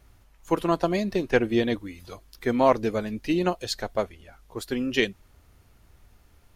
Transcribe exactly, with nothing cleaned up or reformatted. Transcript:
Fortunatamente interviene Guido, che morde Valentino e scappa via, costringendo